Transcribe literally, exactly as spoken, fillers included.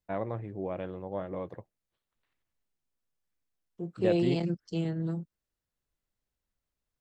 darnos y jugar el uno con el otro. Ok, ¿Y a ti? entiendo.